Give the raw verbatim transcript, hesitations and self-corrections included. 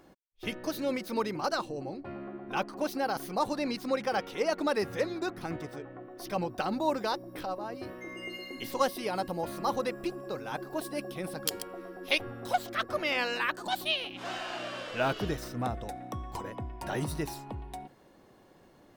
引っ越しの見積もりまだ訪問？楽越しならスマホで見積もりから契約まで全部完結。しかも段ボールがかわいい。忙しいあなたもスマホでピッと楽越しで検索。引っ越し革命楽越し。楽でスマート、これ大事です。